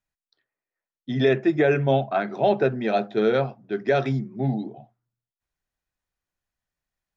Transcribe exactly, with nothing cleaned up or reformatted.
Il est également un grand admirateur de Gary Moore.